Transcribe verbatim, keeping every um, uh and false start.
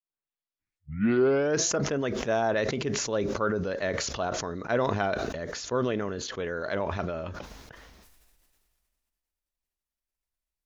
Yeah, something like that. I think it's like part of the X platform. I don't have X, formerly known as Twitter. I don't have a